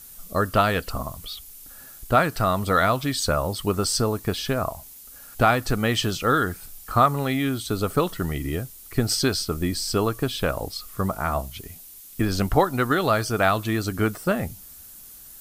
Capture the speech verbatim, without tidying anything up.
are diatoms. Diatoms are algae cells with a silica shell. Diatomaceous earth, commonly used as a filter media, consists of these silica shells from algae. It is important to realize that algae is a good thing.